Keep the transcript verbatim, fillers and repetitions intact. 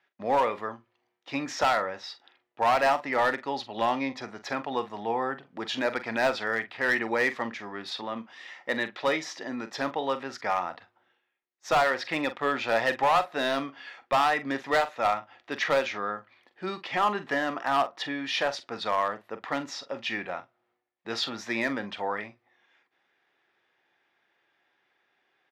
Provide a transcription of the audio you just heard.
Moreover, King Cyrus brought out the articles belonging to the temple of the Lord, which Nebuchadnezzar had carried away from Jerusalem and had placed in the temple of his God. Cyrus, king of Persia, had brought them by Mithredath, the treasurer, who counted them out to Sheshbazzar, the prince of Judah. This was the inventory.